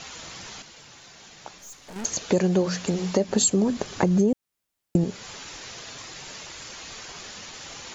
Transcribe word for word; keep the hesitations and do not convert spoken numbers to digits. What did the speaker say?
Стас Пердушкин, Депеш Мод один.